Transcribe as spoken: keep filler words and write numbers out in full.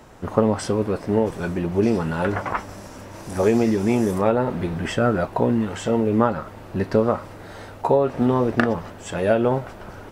כל המחשבות והתנועות והבלבולים הנ"ל, דברים עליונים למעלה בקדושה, והכל נרשם למעלה, לטובה. כל תנועה ותנועה שהיה לו